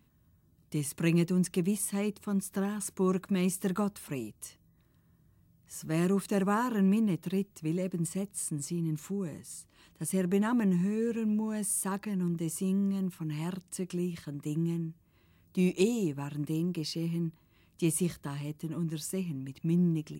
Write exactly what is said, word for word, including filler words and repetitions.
Das bringt uns Gewissheit von Straßburg, Meister Gottfried. Wer auf der wahren Minne tritt, will eben setzen seinen Fuß, dass er benamen hören muss, sagen und singen von herzeglichen Dingen, die eh waren den geschehen, die sich da hätten untersehen mit Minnegli.